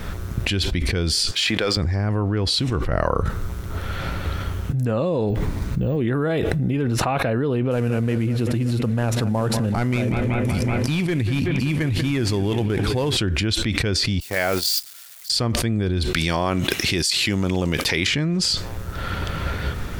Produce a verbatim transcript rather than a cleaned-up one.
just because she doesn't have a real superpower. No, no, you're right. Neither does Hawkeye, really. But I mean, maybe he's just he's just a master marksman. I mean, I mean even he even he is a little bit closer, just because he has something that is beyond his human limitations.